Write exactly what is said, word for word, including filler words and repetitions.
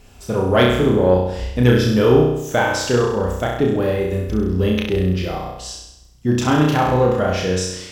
that are right for the role, and there's no faster or effective way than through LinkedIn Jobs. Your time and capital are precious,